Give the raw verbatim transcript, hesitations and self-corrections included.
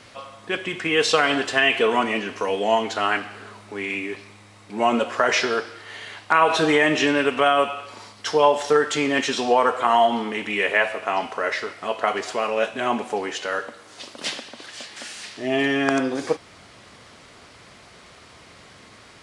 fifty P S I in the tank. It'll run the engine for a long time. We run the pressure out to the engine at about twelve, thirteen inches of water column, maybe a half a pound pressure. I'll probably throttle that down before we start. And let me put